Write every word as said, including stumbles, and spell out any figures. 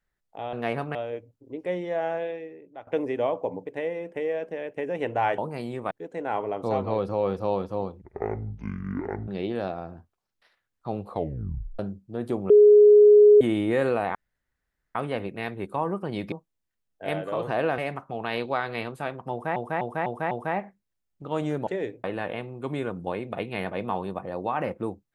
À, ngày hôm nay ờ, những cái ờ, đặc trưng gì đó của một cái thế thế thế, thế giới hiện đại mỗi ngày như vậy. cứ thế nào mà làm sao thôi mà thôi thôi thôi thôi Anh nghĩ là không khùng. Nói chung là gì á là áo dài Việt Nam thì có rất là nhiều kiểu. Em à, có đâu thể là em mặc màu này qua ngày hôm sau em mặc màu khác màu khác màu khác màu khác màu khác, coi như một chứ. vậy là em giống như là mỗi bảy ngày là bảy màu, như vậy là quá đẹp luôn.